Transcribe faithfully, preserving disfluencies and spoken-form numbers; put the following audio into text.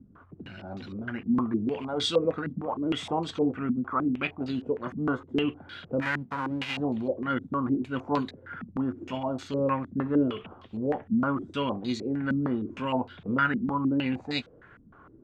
Um, Manic Monday, what no sun, look at this, what no sun's come through, and Craig Beckers who's took the first two, and then what no sun hits the front with five furlongs to go. What no sun is in the lead from Manic Monday in six.